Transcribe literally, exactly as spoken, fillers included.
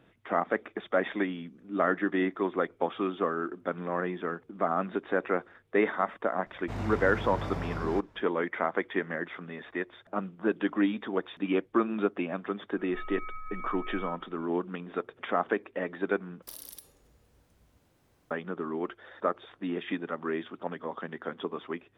traffic, especially larger vehicles like buses or bin lorries or vans, et cetera, they have to actually reverse onto the main road to allow traffic to emerge from the estates. And the degree to which the aprons at the entrance to the estate encroaches onto the road means that traffic exiting line of the road. That's the issue that I've raised with Donegal County Council this week.